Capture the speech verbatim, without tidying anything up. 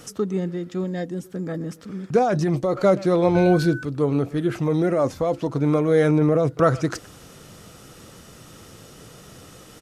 Студия regiune din stânga Nestrului. Da, din păcate eu l-am auzit pe domnul Filip și mă mirat faptul că dumnealui a enumerat practic